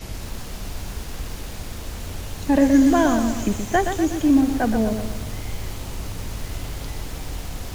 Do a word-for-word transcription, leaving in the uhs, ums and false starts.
Розенбаум и Саккинский мой собор.